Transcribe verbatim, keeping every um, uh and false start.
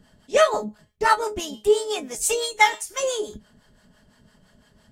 Yo, double B D in the C, that's me!